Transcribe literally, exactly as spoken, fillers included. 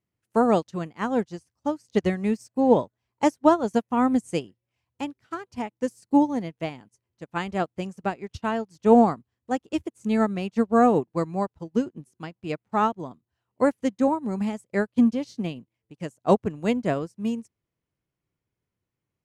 referral to an allergist close to their new school, as well as a pharmacy. And contact the school in advance to find out things about your child's dorm, like if it's near a major road where more pollutants might be a problem, or if the dorm room has air conditioning, because open windows means